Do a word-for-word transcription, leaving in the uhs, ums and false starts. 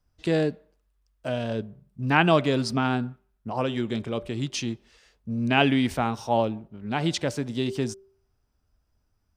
که نه ناگلزمن، نه حالا یورگن کلوپ که هیچی، نه لویی فن خال، نه هیچ کس دیگه ای که